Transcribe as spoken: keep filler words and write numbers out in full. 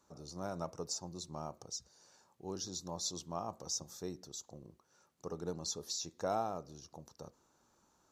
não é? Na produção dos mapas. Hoje os nossos mapas são feitos com programas sofisticados de computador.